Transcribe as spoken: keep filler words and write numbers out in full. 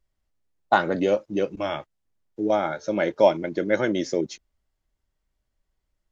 ต่างกันเยอะเยอะมากเพราะว่าสมัยก่อนมันจะไม่ค่อยมีโซเชียล